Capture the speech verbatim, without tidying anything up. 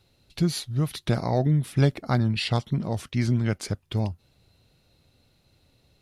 Wirft der Augenfleck einen Schatten auf diesen Rezeptor.